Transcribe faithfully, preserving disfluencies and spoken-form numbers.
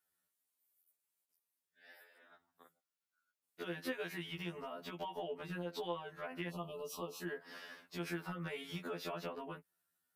对，这个是一定的，就包括我们现在做软件上面的测试，就是它每一个小小的问题。